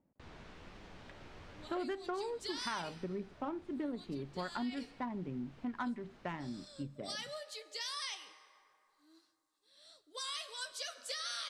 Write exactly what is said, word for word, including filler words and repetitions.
So that those who have the responsibility for understanding can understand, he said. Why won't you die? Why won't you die?